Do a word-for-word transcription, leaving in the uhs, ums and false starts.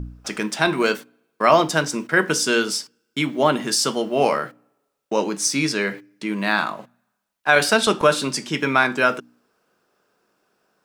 to contend with, for all intents and purposes, he won his civil war. What would Caesar do now? Our essential question to keep in mind throughout the